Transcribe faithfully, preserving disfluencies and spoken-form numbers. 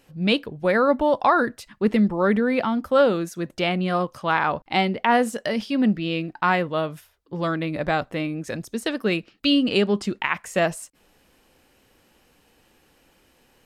Make wearable art with embroidery on clothes with Danielle Clow. And as a human being, I love learning about things and specifically being able to access